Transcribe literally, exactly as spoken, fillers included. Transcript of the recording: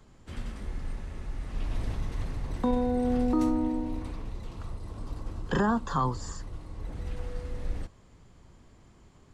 Rathaus.